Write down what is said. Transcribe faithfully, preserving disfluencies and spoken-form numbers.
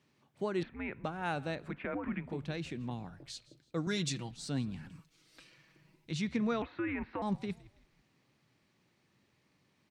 What is meant by that which I put in quotation marks, original sin? As you can well see in Psalm fifty,